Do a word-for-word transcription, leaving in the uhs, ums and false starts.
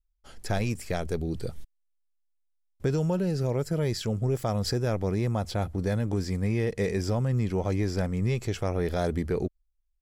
تایید کرده بود. به دنبال اظهارات رئیس جمهور فرانسه درباره مطرح بودن گزینه اعزام نیروهای زمینی کشورهای غربی به